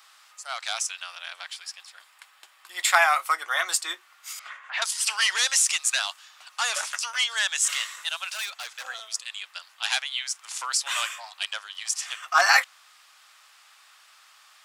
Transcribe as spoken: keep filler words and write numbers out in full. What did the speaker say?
So I'll cast it now that I have actually skins for him. You can try out fucking Rammus, dude. I have three Rammus skins now. I have three Rammus skins, and I'm gonna tell you, I've never used any of them. I haven't used the first one. Like, oh, I never used it. I actually.